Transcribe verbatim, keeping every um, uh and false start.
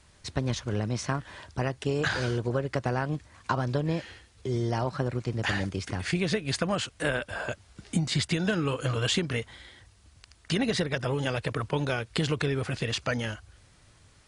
España sobre la mesa para que el gobierno catalán abandone la hoja de ruta independentista. Fíjese que estamos eh, insistiendo en lo, en lo de siempre. ¿Tiene que ser Cataluña la que proponga qué es lo que debe ofrecer España